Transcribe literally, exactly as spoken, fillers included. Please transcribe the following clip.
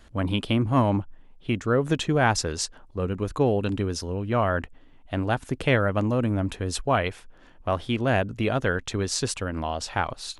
When he came home, he drove the two asses, loaded with gold, into his little yard, and left the care of unloading them to his wife, while he led the other to his sister-in-law's house.